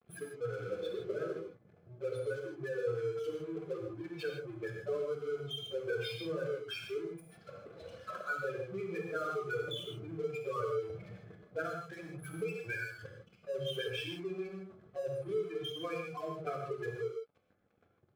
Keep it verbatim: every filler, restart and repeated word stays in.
Das werden wir so verbinden mit den Governance von der Steuerungsschuld an der illegalen Verbindungssteuerung nach dem Pflichtwerk aus verschiedenen, auf jedes neuen Aufgabenmittel